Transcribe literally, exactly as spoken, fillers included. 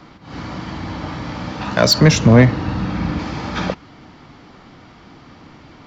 а смешной